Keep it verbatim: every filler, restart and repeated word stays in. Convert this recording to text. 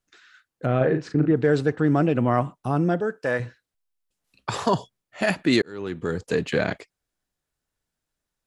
Uh, it's going to be a Bears victory Monday tomorrow on my birthday. Oh, happy early birthday, Jack.